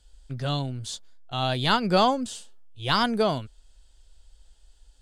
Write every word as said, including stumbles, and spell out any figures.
Gomes. Uh, Yan Gomes? Yan Gomes.